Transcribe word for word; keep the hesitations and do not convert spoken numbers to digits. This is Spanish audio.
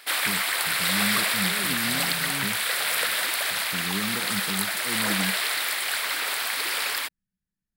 Está lloviendo, entonces